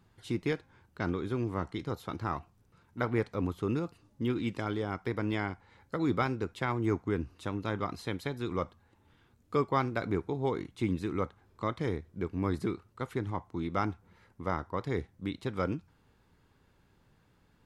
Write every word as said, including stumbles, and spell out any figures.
chi tiết cả nội dung và kỹ thuật soạn thảo. Đặc biệt ở một số nước như Italia, Tây Ban Nha, các ủy ban được trao nhiều quyền trong giai đoạn xem xét dự luật. Cơ quan đại biểu Quốc hội trình dự luật có thể được mời dự các phiên họp của ủy ban và có thể bị chất vấn.